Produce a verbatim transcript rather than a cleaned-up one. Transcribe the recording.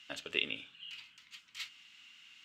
Nah, seperti ini.